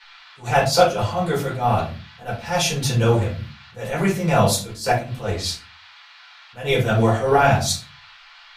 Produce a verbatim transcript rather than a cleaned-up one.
who had such a hunger for God and a passion to know him that everything else took second place. Many of them were harassed,